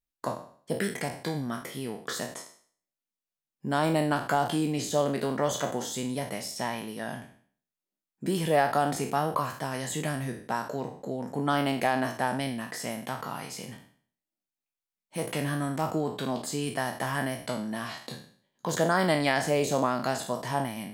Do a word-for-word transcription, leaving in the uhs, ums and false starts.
ja pitkät tummat hiukset. Nainen nakkaa kiinni solmitun roskapussin jätesäiliöön. Vihreä kansi paukahtaa ja sydän hyppää kurkkuun, kun nainen käännähtää mennäkseen takaisin. Hetken hän on vakuuttunut siitä, että hänet on nähty, koska nainen jää seisomaan kasvot häneen